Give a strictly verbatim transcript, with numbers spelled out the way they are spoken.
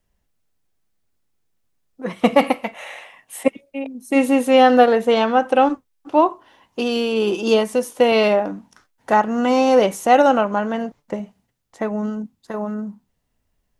Sí, sí, sí, sí, ándale, se llama trompo y, y es este carne de cerdo normalmente, según, según.